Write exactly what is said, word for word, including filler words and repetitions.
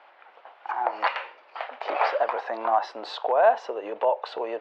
and keeps everything nice and square so that your box or your